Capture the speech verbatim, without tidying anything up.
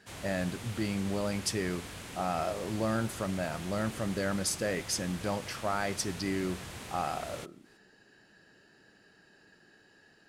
and being willing to uh, learn from them, learn from their mistakes, and don't try to do uh,